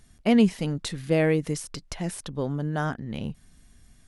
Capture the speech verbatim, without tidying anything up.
anything to vary this detestable monotony.